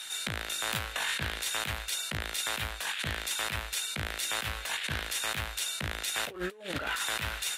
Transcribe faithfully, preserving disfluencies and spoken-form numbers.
kulunga.